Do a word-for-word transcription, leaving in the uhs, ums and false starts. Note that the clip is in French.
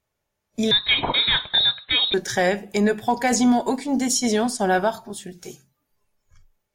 Il de trêve et ne prend quasiment aucune décision sans l'avoir consulté.